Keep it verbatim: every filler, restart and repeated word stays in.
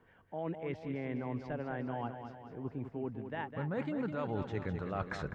on S E N on Saturday night. We're looking forward to that. When making the double chicken deluxe at